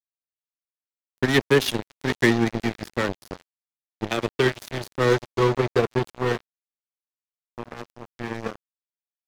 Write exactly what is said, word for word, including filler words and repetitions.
Pretty efficient. Pretty crazy we can do these cards. So you have a third series card, go make that bitch work.